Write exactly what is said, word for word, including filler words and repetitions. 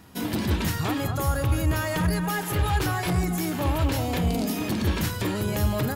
আমি তোর বিনা আর বাঁচব না এই জীবনে, তুই এমন